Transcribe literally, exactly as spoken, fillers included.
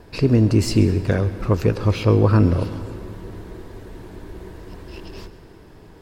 Felly mynd i Sul i gael profiad hollol wahanol.